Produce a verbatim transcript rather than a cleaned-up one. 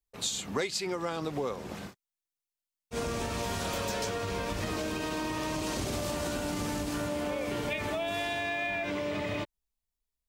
It's racing around the world.